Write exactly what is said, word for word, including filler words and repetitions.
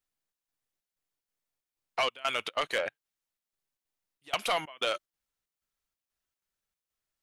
Oh, Dino. Okay. Yeah, I'm talking about the.